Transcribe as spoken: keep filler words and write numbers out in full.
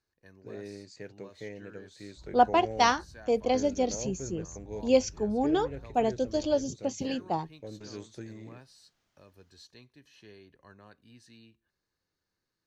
de cierto género, si estoy La part como, A té tres pues de nou, pues me exercicis pongo i és comuna cédula, per a qué totes les curiosamente, usan especialitats. cuando yo estoy,